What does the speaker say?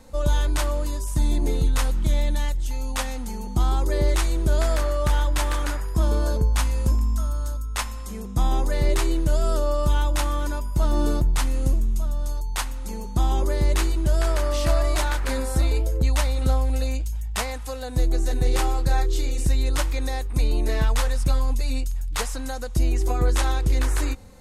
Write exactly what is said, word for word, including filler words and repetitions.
Well, I know you see me looking at you and you already know I wanna fuck you. You already know I wanna fuck you. You already know. Shorty, I can see you ain't lonely. Handful of niggas and they all got cheese. So you're looking at me now, what it's gonna be? Just another tease far as I can see.